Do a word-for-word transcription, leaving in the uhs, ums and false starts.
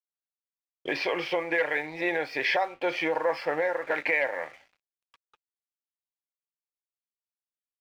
Les sols sont des résines séchantes sur roche mère calcaire.